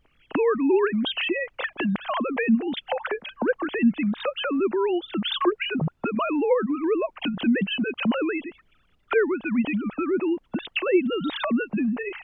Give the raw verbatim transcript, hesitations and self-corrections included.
Lord Loring's check and Father Benwell's pocket, representing such a liberal subscription that my lord was reluctant to mention it to my lady. There was the reading of the riddle, displayed as a son at noonday.